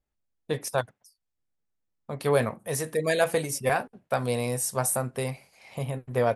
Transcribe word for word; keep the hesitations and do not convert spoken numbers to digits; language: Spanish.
Exacto. Aunque bueno, ese tema de la felicidad también es bastante